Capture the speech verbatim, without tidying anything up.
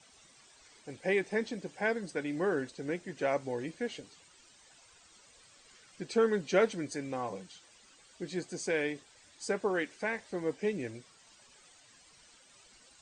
and pay attention to patterns that emerge to make your job more efficient. Determine judgments in knowledge, which is to say, separate fact from opinion